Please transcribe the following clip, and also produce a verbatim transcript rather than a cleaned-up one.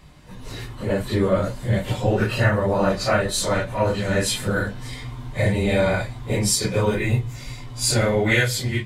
I have to uh, I have to hold the camera while I type, so I apologize for any uh, instability. So we have some